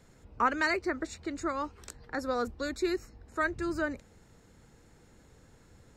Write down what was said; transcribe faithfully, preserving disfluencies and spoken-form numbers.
automatic temperature control, as well as Bluetooth, front dual zone